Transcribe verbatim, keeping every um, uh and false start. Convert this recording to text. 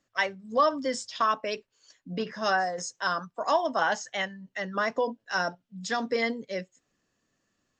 I love this topic because um, for all of us, and, and Michael, uh, jump in if